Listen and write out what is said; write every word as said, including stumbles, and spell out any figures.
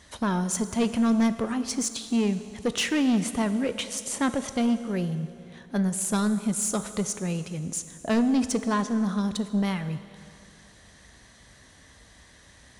Flowers had taken on their brightest hue, the trees their richest Sabbath-day green, and the sun his softest radiance, only to gladden the heart of Mary.